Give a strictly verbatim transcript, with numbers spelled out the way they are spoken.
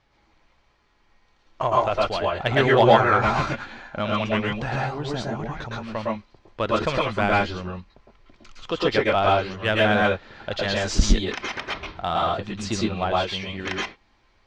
Oh, that's, that's why. why. I hear, I hear water, water now. And I'm, I'm wondering, wondering, what the hell, where's, where's that water coming from? from? But, but it's, it's coming from Badger's room. room. Let's go check, check out Badger's room. We haven't had a, a chance to see it. Uh, if you didn't see it in the live stream, you're